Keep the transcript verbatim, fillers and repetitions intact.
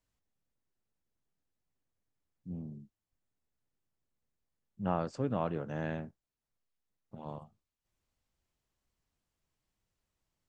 うん。なあ、そういうのあるよね。ああ、